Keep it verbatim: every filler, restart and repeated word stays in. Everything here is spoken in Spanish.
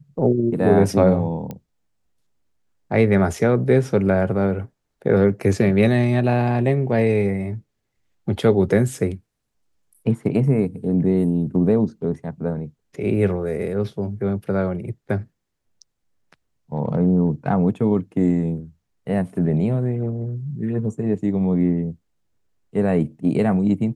Uh, Era de así eso como, hay demasiados de esos, la verdad, bro. Pero el que se me viene a la lengua es un Choku Tensei. ese, ese, el del Rudeus, creo que se llama el protagonista. Sí, Rudeus, po, qué buen protagonista. O a mí me gustaba mucho porque era entretenido de, de ver esa serie, así como que era, disti- era muy distinto